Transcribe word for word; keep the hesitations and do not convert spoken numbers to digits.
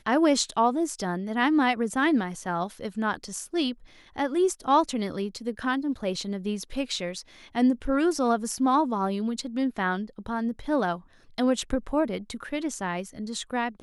I wished all this done that I might resign myself, if not to sleep, at least alternately to the contemplation of these pictures and the perusal of a small volume which had been found upon the pillow, and which purported to criticize and describe them.